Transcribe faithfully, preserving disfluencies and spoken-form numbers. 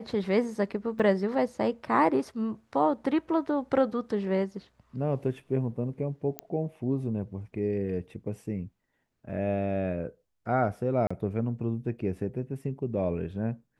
às vezes aqui pro Brasil vai sair caríssimo. Pô, o triplo do produto às vezes. Não, eu tô te perguntando que é um pouco confuso, né? Porque, tipo assim, é... ah, sei lá, tô vendo um produto aqui, é setenta e cinco dólares, né?